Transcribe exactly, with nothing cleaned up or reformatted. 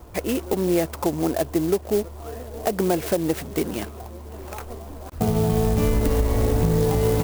حقيقي أمنياتكم ونقدم لكم أجمل فن في الدنيا.